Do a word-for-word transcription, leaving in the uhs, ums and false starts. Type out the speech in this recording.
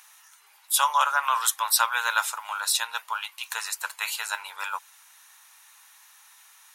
Son órganos responsables de la formulación de políticas y estrategias a nivel local.